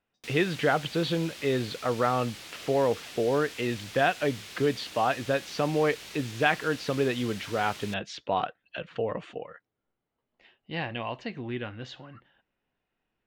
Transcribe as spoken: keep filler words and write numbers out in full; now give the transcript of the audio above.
His draft position is around four oh four. Is that a good spot? Is that somewhat is Zach Ertz somebody that you would draft in that spot at four oh four? Yeah, no, I'll take a lead on this one.